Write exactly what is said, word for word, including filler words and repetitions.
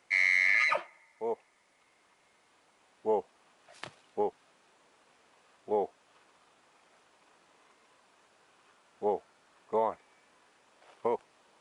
Whoa. Whoa. Whoa. Whoa. Whoa. Go on. Whoa.